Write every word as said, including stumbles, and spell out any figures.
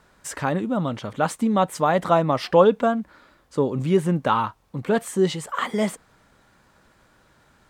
Das ist keine Übermannschaft. Lass die mal zwei, dreimal stolpern. So, und wir sind da. Und plötzlich ist alles